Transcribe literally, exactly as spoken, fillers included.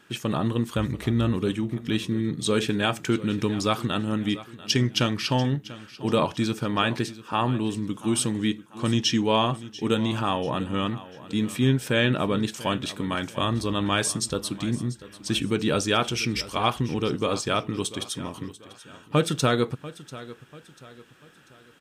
von anderen fremden Kindern oder Jugendlichen solche nervtötenden dummen Sachen anhören wie Ching Chang Chong oder auch diese vermeintlich harmlosen Begrüßungen wie Konnichiwa oder Ni Hao anhören, die in vielen Fällen aber nicht freundlich gemeint waren, sondern meistens dazu dienten, sich über die asiatischen Sprachen oder über Asiaten lustig zu machen. Heutzutage